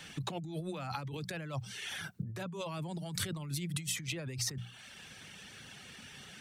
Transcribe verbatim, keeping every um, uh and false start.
kangourou à, à bretelles. Alors, d'abord, avant de rentrer dans le vif du sujet avec cette